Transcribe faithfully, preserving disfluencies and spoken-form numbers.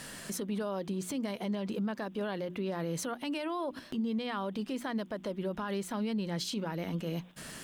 ဆိုပြီးတော့ဒီစင်ကိုင် N L D အမတ်ကပြောတာလည်းတွေ့ရတယ်ဆိုတော့အန်ကယ်တို့ဒီနေ့နဲ့ရောဒီကိစ္စနဲ့ပတ်သက်ပြီးတော့ဘာတွေဆောင်ရွက်နေတာရှိပါလဲအန်ကယ်